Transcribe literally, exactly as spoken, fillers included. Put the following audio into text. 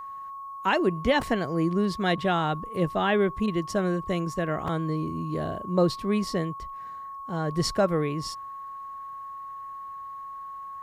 I would definitely lose my job if I repeated some of the things that are on the uh, most recent uh, discoveries.